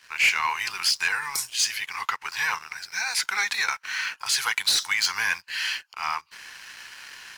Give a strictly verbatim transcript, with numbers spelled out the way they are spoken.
for the show. He lives there. See if you can hook up with him. And I said, yeah, that's a good idea. I'll see if I can squeeze him in. Um,